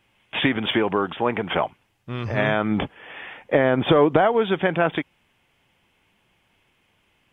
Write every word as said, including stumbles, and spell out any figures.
Steven Spielberg's Lincoln film. Mm-hmm. And and so that was a fantastic